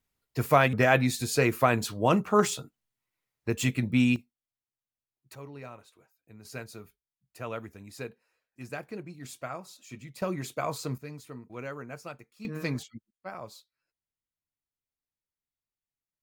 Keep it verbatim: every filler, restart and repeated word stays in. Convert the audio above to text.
to find, Dad used to say, finds one person that you can be totally honest with in the sense of tell everything. You said, is that going to be your spouse? Should you tell your spouse some things from whatever? And that's not to keep mm. things from your spouse.